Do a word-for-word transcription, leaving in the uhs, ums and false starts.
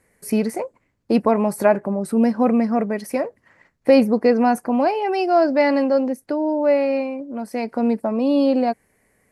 lucirse y por mostrar como su mejor, mejor versión. Facebook es más como, hey amigos, vean en dónde estuve, no sé, con mi familia.